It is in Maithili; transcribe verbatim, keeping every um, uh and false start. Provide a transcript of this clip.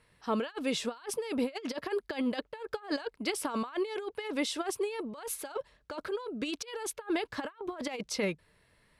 हमरा विश्वास नहि भेल जखन कंडक्टर कहलक जे सामान्य रूपेँ विश्वसनीय बस सब कखनो बीचे रस्तामे खराब भऽ जाइत छैक।